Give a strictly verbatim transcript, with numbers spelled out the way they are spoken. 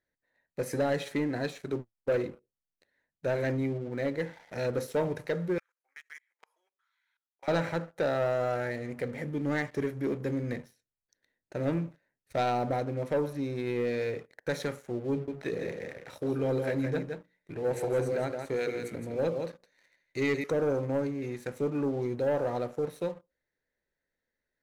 بس ده عايش فين؟ عايش في دبي. ده غني وناجح، آه، بس هو متكبر، ولا حتى يعني كان بيحب ان هو يعترف بيه قدام الناس. تمام. فبعد ما فوزي آه، اكتشف وجود آه، اخوه اللي هو الغني ده، اللي هو فواز جعد في في الامارات، ايه قرر ان هو يسافر له ويدور على فرصة